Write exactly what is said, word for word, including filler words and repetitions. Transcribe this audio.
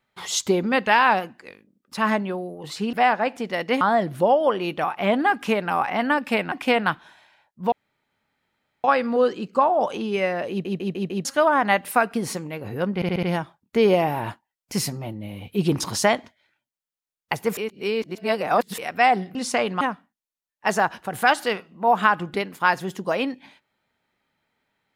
stemme, der tager han jo helt hvad er rigtigt, at det er meget alvorligt og anerkender og anerkender, anerkender. Hvorimod i går i, i, i, i, i skriver han, at folk gider simpelthen ikke at høre om det, det her. Det er, det er simpelthen øh, ikke interessant. Altså det, det, det virker også, hvad er lille sagen her? Altså for det første, hvor har du den fra? Altså hvis du går ind